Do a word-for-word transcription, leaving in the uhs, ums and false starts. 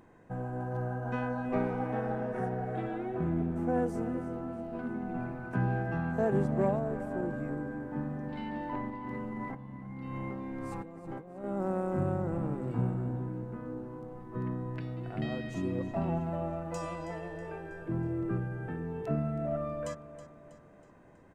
Present that is brought for you. Out your eyes.